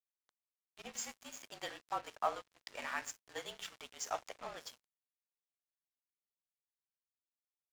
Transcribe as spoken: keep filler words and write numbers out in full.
Universities in the Republic are looking to enhance learning through the use of technology.